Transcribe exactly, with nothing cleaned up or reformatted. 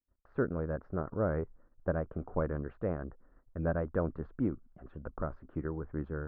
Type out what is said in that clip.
Certainly that's not right, that I can quite understand, and that I don't dispute, answered the prosecutor with reserve.